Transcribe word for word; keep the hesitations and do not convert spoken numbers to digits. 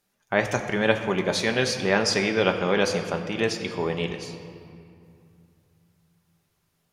A estas primeras publicaciones le han seguido las novelas infantiles y juveniles.